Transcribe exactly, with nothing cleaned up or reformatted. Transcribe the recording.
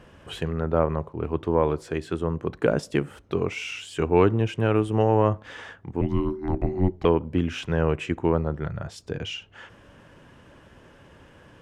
Всім недавно, коли готували цей сезон подкастів, тож сьогоднішня розмова буде набагато більш неочікувана для нас теж.